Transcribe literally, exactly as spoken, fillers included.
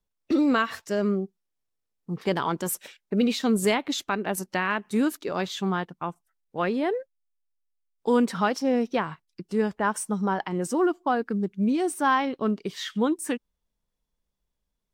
macht. Ähm, und genau, und das, da bin ich schon sehr gespannt. Also da dürft ihr euch schon mal drauf freuen. Und heute, ja, darf es nochmal eine Solo-Folge mit mir sein und ich schmunzel